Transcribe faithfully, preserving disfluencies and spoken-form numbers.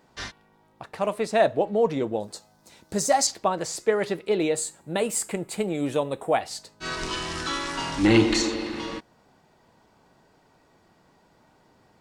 I cut off his head. What more do you want? Possessed by the spirit of Ilias, Mace continues on the quest. Mace.